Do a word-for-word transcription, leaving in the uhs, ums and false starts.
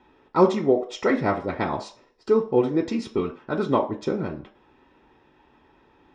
Algy walked straight out of the house, still holding the teaspoon, and has not returned.